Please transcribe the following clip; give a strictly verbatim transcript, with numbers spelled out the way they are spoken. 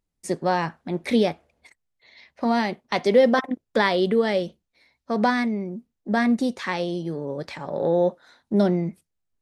รู้สึกว่ามันเครียดเพราะว่าอาจจะด้วยบ้านไกลด้วยเพราะบ้านบ้านที่ไทยอยู่แถวนนท์